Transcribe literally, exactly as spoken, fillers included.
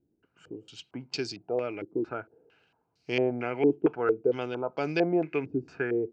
sus speeches y toda la cosa en agosto por el tema de la pandemia. Entonces, eh,